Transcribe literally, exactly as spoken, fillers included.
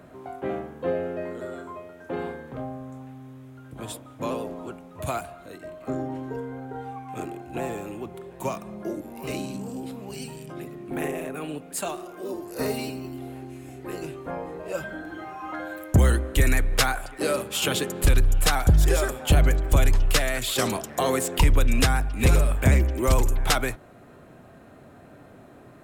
Mister Ball with the pot, hey. And the man with the guap, ooh, hey. Nigga mad, I'm on top, ooh, hey. Nigga, yeah. Work in that pot, yeah. Stretch it to the top, yeah. Trapping for the cash, I'ma always keep a knot, nigga. Bankroll poppin'.